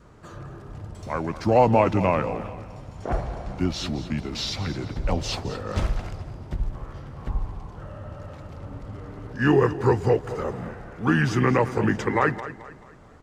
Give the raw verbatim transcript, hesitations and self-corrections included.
I withdraw my denial. This will be decided elsewhere. You have provoked them. Reason enough for me to like